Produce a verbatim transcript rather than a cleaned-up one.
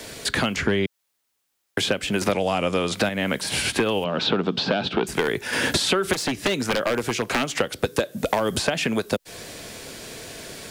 country. Perception is that a lot of those dynamics still are sort of obsessed with very surfacey things that are artificial constructs, but that our obsession with them